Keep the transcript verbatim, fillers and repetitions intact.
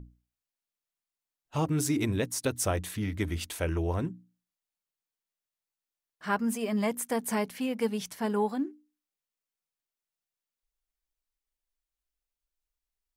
Haben Sie in letzter Zeit viel Gewicht verloren? Haben Sie in letzter Zeit viel Gewicht verloren?